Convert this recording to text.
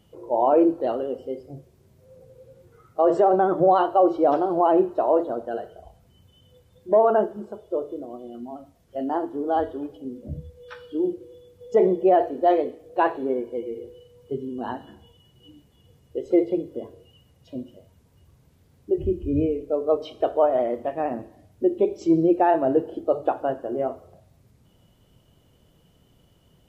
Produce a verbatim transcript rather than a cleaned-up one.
改掉那个学生，搞笑人花，搞笑人花去找找再来找，无人继续做这样的么？人人做来做清楚，做正家自己嘅家己嘅嘅嘅嘅人物，嘅写清楚，清楚。你去記到到七十個誒，大家你激戰呢間嘛，你去到十啊就了。